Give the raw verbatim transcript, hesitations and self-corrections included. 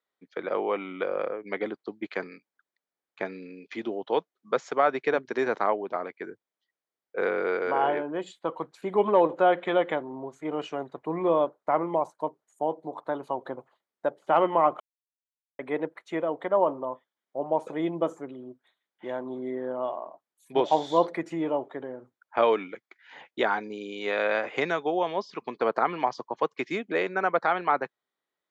في الأول المجال الطبّي كان كان في ضغوطات، بس بعد كده إمم. ابتديت أتعوّد على كده. آآ معلش أنت كنت في جملة قُلتها كده كان مثيرة شوية، أنت بتقول بتتعامل مع ثقافات مختلفة وكده، أنت بتتعامل مع أجانب كتير أو كده والّا هم مصريين بس ال يعني في بُص، محافظات كتيرة وكده يعني؟ هاقول لك، يعني هنا جوّه مصر كنت باتعامل مع ثقافات كتير، لإن أنا باتعامل مع دك